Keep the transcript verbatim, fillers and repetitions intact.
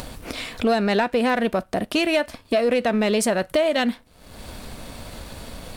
Luemme läpi Harry Potter-kirjat ja yritämme lisätä teidän